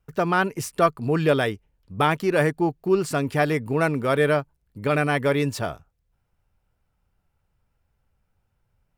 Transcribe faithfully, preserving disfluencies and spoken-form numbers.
वर्तमान स्टक मूल्यलाई बाँकी रहेको कुल सङ्ख्याले गुणन गरेर गणना गरिन्छ।